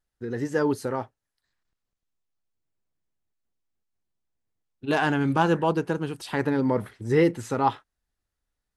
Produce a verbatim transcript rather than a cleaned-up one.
لذيذ قوي الصراحه. لا انا من بعد البعد التالت ما شفتش حاجه تانية لمارفل، زهقت الصراحه.